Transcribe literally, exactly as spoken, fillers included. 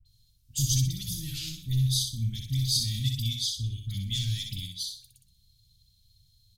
Su sentido general es convertirse en X o cambiar a X.